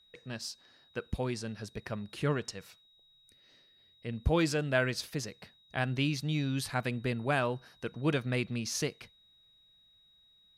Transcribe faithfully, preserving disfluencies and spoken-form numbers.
sickness that poison has become curative. In poison there is physic, and these news having been well that would have made me sick,